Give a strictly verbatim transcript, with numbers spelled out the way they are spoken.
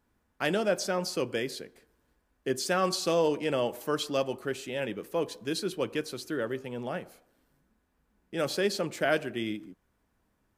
I know that sounds so basic. It sounds so, you know, first-level Christianity. But, folks, this is what gets us through everything in life. You know, say some tragedy